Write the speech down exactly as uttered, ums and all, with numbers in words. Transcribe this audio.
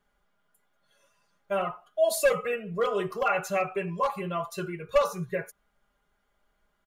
And I've also been really glad to have been lucky enough to be the person who gets